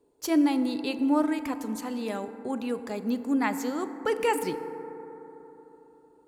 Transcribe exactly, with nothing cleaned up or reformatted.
चेन्नाईनि एगम'र रैखाथुमसालियाव अडिय' गाइडनि गुनआ जोबोद गाज्रि।